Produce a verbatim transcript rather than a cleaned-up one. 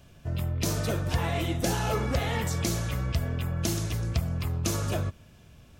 To pay the rent.